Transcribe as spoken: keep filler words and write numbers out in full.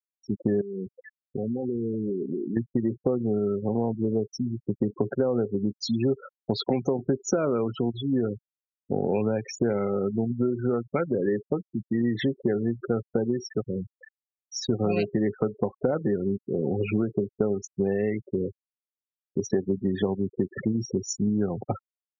C'est que vraiment les, les téléphones euh, vraiment emblématiques de cette époque-là, on avait des petits jeux, on se contentait de ça. Aujourd'hui, euh, on a accès à un nombre de jeux incroyables, à l'époque, c'était les jeux qui avaient été installés sur, euh, sur oui. un téléphone portable, et on, on jouait comme ça au Snake, euh, il y avait des genres de Tetris aussi, enfin,